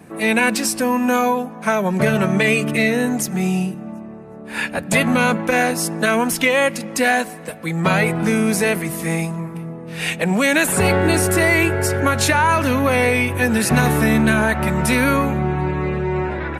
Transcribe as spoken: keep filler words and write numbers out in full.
And I just don't know how I'm gonna make ends meet. I did my best, now I'm scared to death that we might lose everything. And when a sickness takes my child away and there's nothing I can do,